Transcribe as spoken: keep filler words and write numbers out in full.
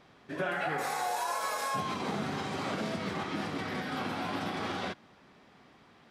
Danke.